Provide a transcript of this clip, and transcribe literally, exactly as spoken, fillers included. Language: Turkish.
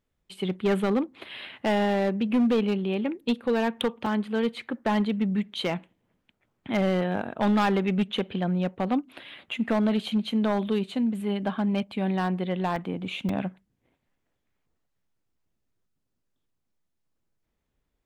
yazalım. Ee, bir gün belirleyelim. İlk olarak toptancılara çıkıp bence bir bütçe, Ee, onlarla bir bütçe planı yapalım. Çünkü onlar için içinde olduğu için bizi daha net yönlendirirler diye düşünüyorum.